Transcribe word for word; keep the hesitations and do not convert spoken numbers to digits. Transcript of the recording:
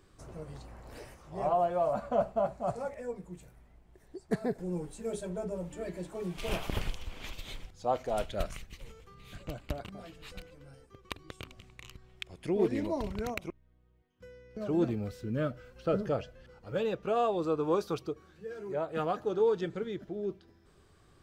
Hvala i vama. Evo mi kuća. Puno, sinoć sam gledao nam čovjeka s konjim pola. Svaka čast. Pa trudimo. Trudimo se, nema, šta ti kažeš? A meni je pravo zadovoljstvo što ja, ja ovako dođem prvi put,